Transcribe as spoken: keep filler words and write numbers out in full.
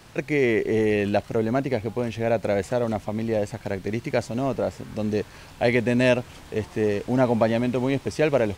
Que eh, las problemáticas que pueden llegar a atravesar a una familia de esas características son otras, donde hay que tener este, un acompañamiento muy especial para los